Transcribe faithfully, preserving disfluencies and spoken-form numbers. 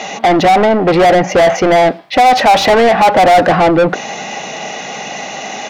ئەنجامێن بژیارên siyasî ne. Şeva çarşemê hata ragihand